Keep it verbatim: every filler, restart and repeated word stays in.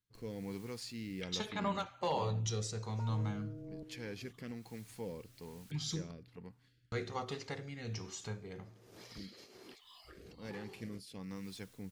comodo, però sì, alla Cercano un fine. appoggio, secondo me. Eh, Cioè, cercano un conforto, Un più che su- altro. proprio. Hai trovato il termine giusto, è vero. Magari anche, non so, andandosi a